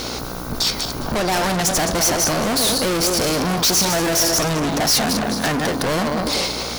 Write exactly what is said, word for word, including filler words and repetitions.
Hola, buenas tardes a todos. Este, muchísimas gracias por la invitación, ante todo.